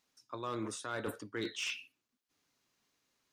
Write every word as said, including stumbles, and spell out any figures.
along the side of the bridge.